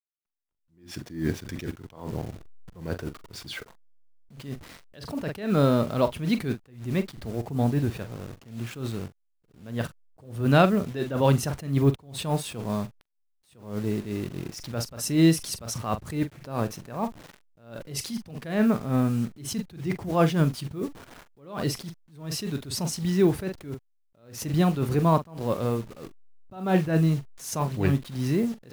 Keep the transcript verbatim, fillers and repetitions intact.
Mais c'était, c'était quelque part dans, dans ma tête, quoi, c'est sûr. Ok. Est-ce qu'on t'a quand même... Euh, alors, tu me dis que tu as eu des mecs qui t'ont recommandé de faire euh, quand même des choses euh, de manière convenable, d'avoir un certain niveau de conscience sur, euh, sur les, les, les, ce qui va se passer, ce qui se passera après, plus tard, et cetera. Euh, est-ce qu'ils t'ont quand même euh, essayé de te décourager un petit peu, ou alors est-ce qu'ils ont essayé de te sensibiliser au fait que euh, c'est bien de vraiment attendre euh, pas mal d'années sans rien oui. utiliser?